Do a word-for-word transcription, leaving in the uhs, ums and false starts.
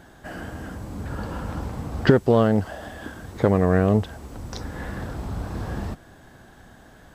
drip line coming around.